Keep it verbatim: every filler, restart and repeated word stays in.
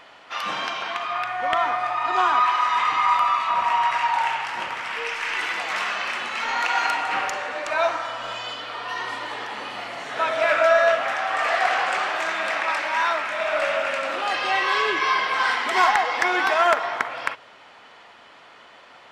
Come on, come on. Here we go. Come on, Kevin. Come on now. Come on, Kenny. Come on, here we go.